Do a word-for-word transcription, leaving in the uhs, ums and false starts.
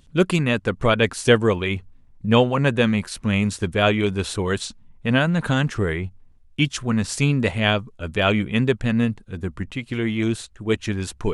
Looking at the products severally, no one of them explains the value of the source, and on the contrary, each one is seen to have a value independent of the particular use to which it is put.